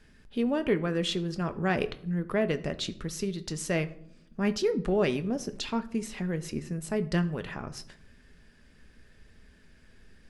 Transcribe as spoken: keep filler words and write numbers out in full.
He wondered whether she was not right, and regretted that she proceeded to say, "My dear boy, you mustn't talk these heresies inside Dunwood House."